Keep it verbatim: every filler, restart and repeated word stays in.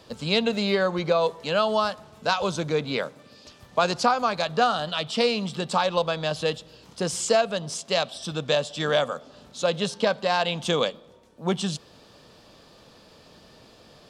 At the end of the year, we go, you know what? That was a good year. By the time I got done, I changed the title of my message to Seven Steps to the Best Year Ever. So I just kept adding to it, which is